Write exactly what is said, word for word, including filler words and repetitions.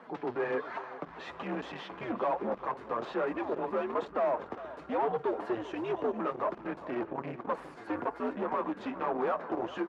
ことで四球四死球が多かった試合でもございました。山本選手にホームランが出ております。先発山口直哉投手。